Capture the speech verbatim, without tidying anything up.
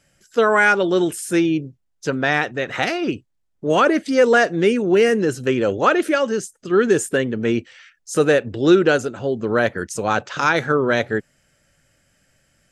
throw out a little seed to Matt that, hey, what if you let me win this veto? What if y'all just threw this thing to me so that Blue doesn't hold the record? So I tie her record.